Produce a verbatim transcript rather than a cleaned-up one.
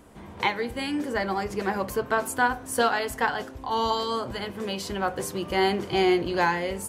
everything because I don't like to get my hopes up about stuff. So I just got like all the information about this weekend, and you guys,